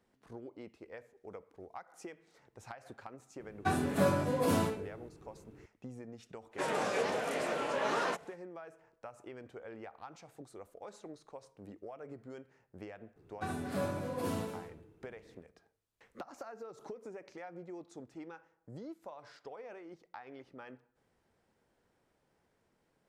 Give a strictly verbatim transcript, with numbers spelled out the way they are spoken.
pro E T F oder pro Aktie. Das heißt, du kannst hier, wenn du Werbungskosten, diese nicht noch gerechnet hast. Der Hinweis, dass eventuell ja Anschaffungs- oder Veräußerungskosten wie Ordergebühren werden dort einberechnet. Das also als kurzes Erklärvideo zum Thema, wie versteuere ich eigentlich mein